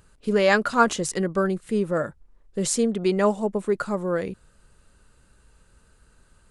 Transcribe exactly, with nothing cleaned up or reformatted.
He lay unconscious in a burning fever. There seemed to be no hope of recovery.